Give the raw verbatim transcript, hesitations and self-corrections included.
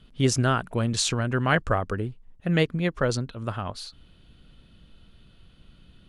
He is not going to surrender my property and make me a present of the house.